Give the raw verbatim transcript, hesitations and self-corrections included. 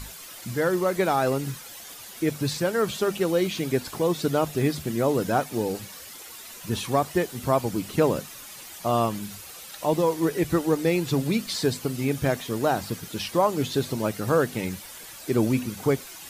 very rugged island. If the center of circulation gets close enough to Hispaniola, that will disrupt it and probably kill it. Um, although if it remains a weak system, the impacts are less. If it's a stronger system like a hurricane, it'll weaken quick